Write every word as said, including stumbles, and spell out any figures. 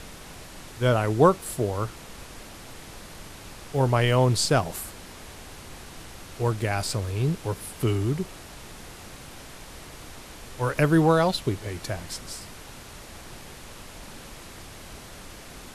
that I work for, or my own self, or gasoline, or food, or everywhere else we pay taxes.